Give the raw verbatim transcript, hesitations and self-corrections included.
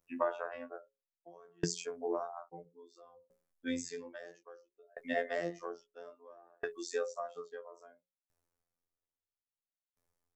de baixa renda pode estimular a conclusão do ensino médio, ajudando, médio, ajudando a reduzir as taxas de evasão.